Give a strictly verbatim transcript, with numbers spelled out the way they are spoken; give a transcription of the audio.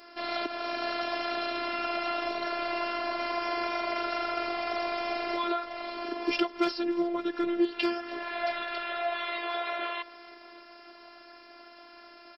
Je te replace à nouveau en mode économique.